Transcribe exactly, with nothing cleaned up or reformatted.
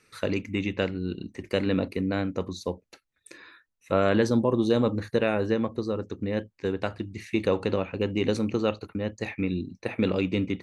تخليك ديجيتال تتكلم اكنها انت بالظبط. فلازم برضو زي ما بنخترع، زي ما بتظهر التقنيات بتاعت الديفيك او كده والحاجات دي، لازم تظهر تقنيات تحمي ال- تحمي الايدنتيتي